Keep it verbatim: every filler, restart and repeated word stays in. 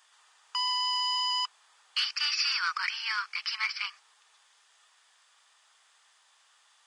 イーティーシー をご利用できません。